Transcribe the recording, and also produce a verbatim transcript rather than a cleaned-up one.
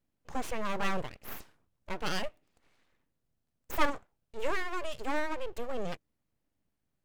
pushing our boundaries, okay? So you're already, you're already doing it